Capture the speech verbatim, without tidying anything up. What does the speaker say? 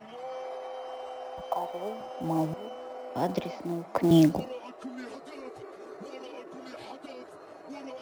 Порой мою адресную книгу.